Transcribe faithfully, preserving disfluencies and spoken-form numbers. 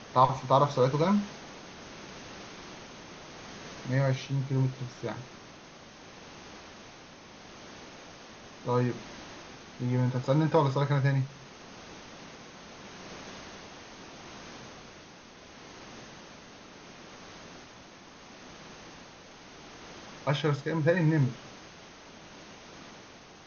تعرف تعرف سرعته كام؟ مية وعشرين كيلو متر في الساعة. طيب يجي انت تسألني انت ولا اسألك انا تاني؟ اشهر سكان متهيألي النمر.